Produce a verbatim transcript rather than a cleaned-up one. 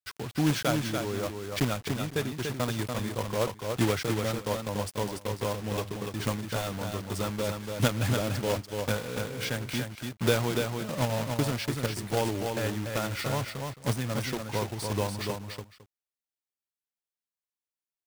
sport újságírója, csinált egy interjút, és utána írt, amit akar, jó esetben tartalmazta azokat a mondatokat is, amit elmondott az ember, nem meglátva senkit, de hogy a közönséghez való eljutása az nyilván sokkal hosszadalmasabb.